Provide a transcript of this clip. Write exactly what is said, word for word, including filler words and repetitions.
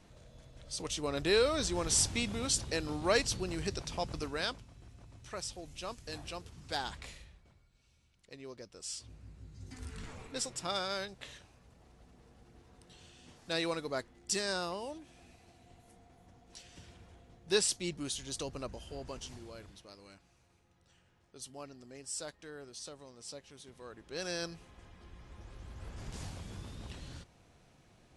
So what you want to do is you want to speed boost, and right when you hit the top of the ramp, press hold jump and jump back. And you will get this. Missile tank. Now you want to go back down. This speed booster just opened up a whole bunch of new items, by the way. There's one in the main sector. There's several in the sectors we've already been in.